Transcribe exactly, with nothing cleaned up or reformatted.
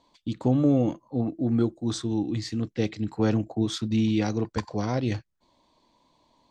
E como o, o meu curso, o ensino técnico, era um curso de agropecuária,